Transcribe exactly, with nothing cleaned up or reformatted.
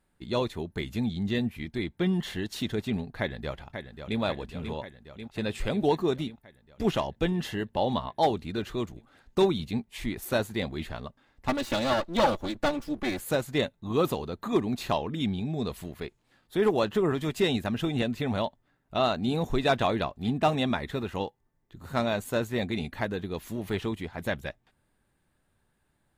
要求北京银监局对奔驰汽车金融开展调查。另外，我听说现在全国各地不少奔驰、宝马、奥迪的车主都已经去 四 S 店维权了，他们想要要回当初被 四 S 店讹走的各种巧立名目的付费。所以说我这个时候就建议咱们收音前的听众朋友啊，您回家找一找，您当年买车的时候，这个看看 四 S 店给你开的这个服务费收据还在不在。